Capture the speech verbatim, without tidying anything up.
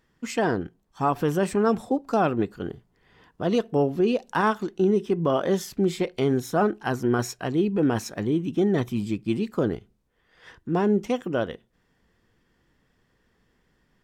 هوشن، حافظه‌شون هم خوب کار میکنه، ولی قوه عقل اینه که باعث میشه انسان از مسئله به مسئله دیگه نتیجه گیری کنه. منطق داره.